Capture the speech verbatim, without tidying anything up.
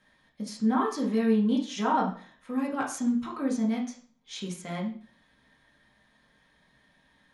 It's not a very neat job, for I got some puckers in it, she said.